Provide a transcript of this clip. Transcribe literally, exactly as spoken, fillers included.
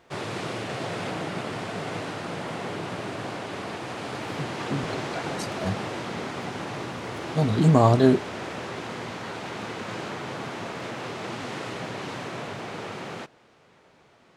うん、ってありますよね。なので今あれ